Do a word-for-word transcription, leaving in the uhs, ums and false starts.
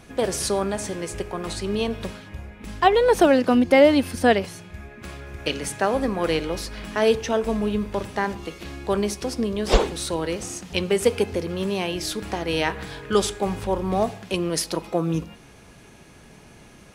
personas en este conocimiento. Háblenos sobre el Comité de Difusores. El Estado de Morelos ha hecho algo muy importante. Con estos niños difusores, en vez de que termine ahí su tarea, los conformó en nuestro comité.